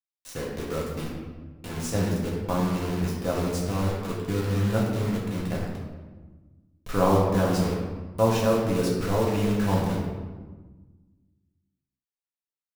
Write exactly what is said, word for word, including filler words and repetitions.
said the Rugby, and sensed that finding his gallant star procured him nothing but contempt. Proud damsel, thou shalt be as proudly in company.